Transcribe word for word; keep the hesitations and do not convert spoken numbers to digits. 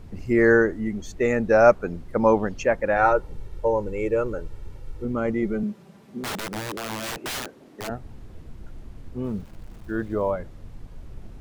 Here you can stand up and come over and check it out, pull them and eat them, and we might even eat one right here. Yeah. Mm, pure joy.